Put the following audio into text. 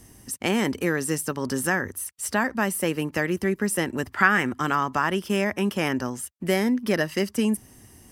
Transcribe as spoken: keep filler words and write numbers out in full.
and irresistible desserts. Start by saving thirty-three percent with Prime on all body care and candles. Then get a fifteen